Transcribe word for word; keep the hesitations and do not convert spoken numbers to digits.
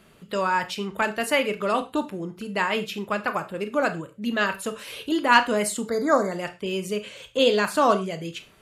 a cinquantasei virgola otto punti dai cinquantaquattro virgola due di marzo. Il dato è superiore alle attese e la soglia dei